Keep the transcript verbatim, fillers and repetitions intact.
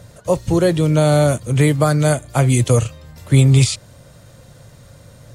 oppure di un Ray-Ban Aviator, quindi